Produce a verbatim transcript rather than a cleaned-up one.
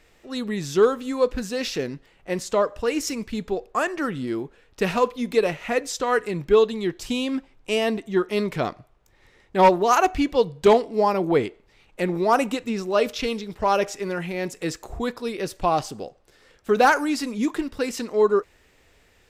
reserve you a position and start placing people under you to help you get a head start in building your team and your income. Now, a lot of people don't want to wait and want to get these life-changing products in their hands as quickly as possible. For that reason, you can place an order